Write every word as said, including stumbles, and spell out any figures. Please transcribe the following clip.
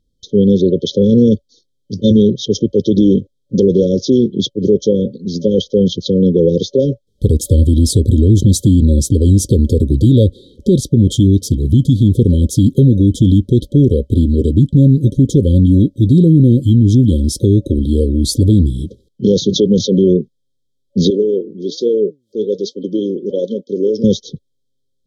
stojne za zaposlovanje. Z nami so šli pa tudi delodajalci iz področja zdravstva in socialnega varstva. Predstavili so priložnosti na slovenskem trgu dela ter s pomočjo celovitih informacij omogočili podporo pri morebitnem vključevanju v delovno in življenjsko okolje v Sloveniji. Jaz osebno sem bil zelo vesel tega, da smo dobili uradno priložnost